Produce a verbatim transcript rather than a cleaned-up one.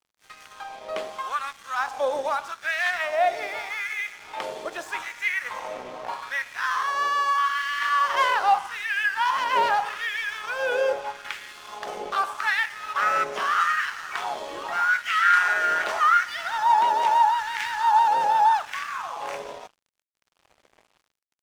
What a price for one to pay. But you see, he did it because he loved you. I said, my God, my God, my God.